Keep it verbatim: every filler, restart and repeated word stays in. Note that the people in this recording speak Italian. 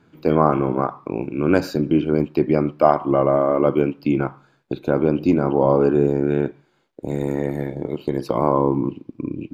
mano, ma uh, non è semplicemente piantarla la, la piantina, perché la piantina può avere, eh, che ne so,